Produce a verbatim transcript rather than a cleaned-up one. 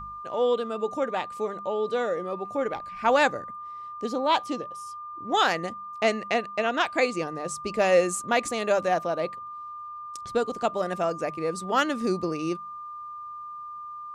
an old immobile quarterback for an older immobile quarterback. However, there's a lot to this. One, and, and, and I'm not crazy on this because Mike Sando at The Athletic spoke with a couple N F L executives, one of who believe